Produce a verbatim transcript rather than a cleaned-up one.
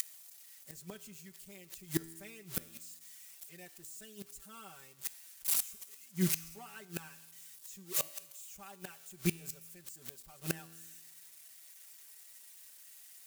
as much as you can to your fan base, and at the same time, you try not to uh, try not to be as offensive as possible. Now,